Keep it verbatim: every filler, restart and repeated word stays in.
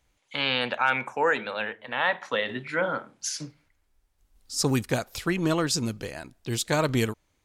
And I'm Corey Miller, and I play the drums. So we've got three Millers in the band. There's got to be a